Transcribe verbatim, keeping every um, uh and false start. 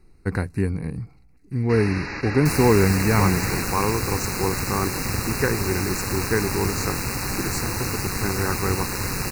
改变哎、欸，因为我跟所有人一样。Palvelutalossa puolestaan ikäihminen istuu keinutuolissa yhdessä kosketukseen reagoiva